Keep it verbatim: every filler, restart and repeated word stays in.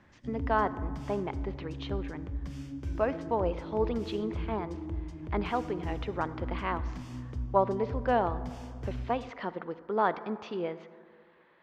In the garden, they met the three children, both boys holding Jean's hands and helping her to run to the house, while the little girl, her face covered with blood and tears,